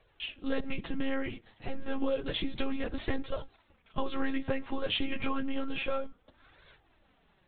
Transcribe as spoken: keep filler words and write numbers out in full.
led me to Mary and the work that she's doing at the centre. I was really thankful that she could join me on the show.